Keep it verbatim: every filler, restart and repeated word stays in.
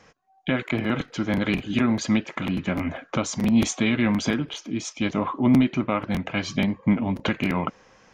Er gehört zu den Regierungsmitgliedern, das Ministerium selbst ist jedoch unmittelbar dem Präsidenten untergeordnet.